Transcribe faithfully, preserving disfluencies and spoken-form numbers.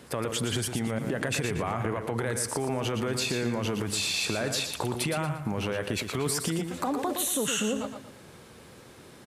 To ale przede wszystkim jakaś ryba. Ryba po grecku może być, może być śledź, kutia, może jakieś kluski. Kompot z suszy.